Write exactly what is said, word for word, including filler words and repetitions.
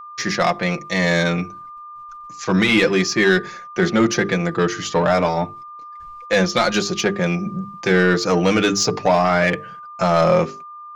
shopping, and for me, at least here, there's no chicken in the grocery store at all. And it's not just a chicken. There's a limited supply of